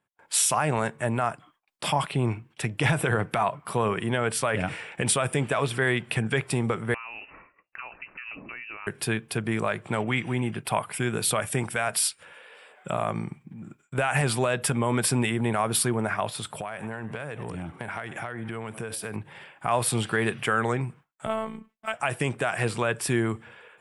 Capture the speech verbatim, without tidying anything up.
silent and not talking together about Chloe. You know, it's like, yeah. and so I think that was very convicting, but very to, to be like, no, we, we need to talk through this. So I think that's, um, that has led to moments in the evening, obviously when the house is quiet and they're in bed. Yeah. Man, how, how are you doing with this? And Allison's great at journaling. Um, I, I think that has led to